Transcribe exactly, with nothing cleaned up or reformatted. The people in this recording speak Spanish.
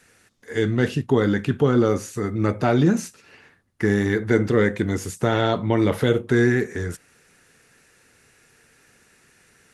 En México, el equipo de las eh, Natalias, que dentro de quienes está Mon Laferte,